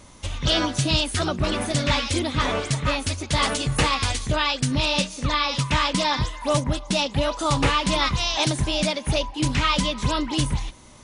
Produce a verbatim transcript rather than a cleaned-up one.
Give me chance, I'ma bring it to the light. Do the hop, dance, let your thighs get tight. Strike, match, like fire. Roll with that girl called Maya. Atmosphere that'll take you higher. Drum beats.